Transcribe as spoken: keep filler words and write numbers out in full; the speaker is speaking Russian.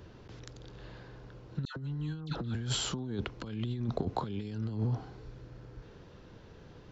На меня нарисует Полинку Коленову.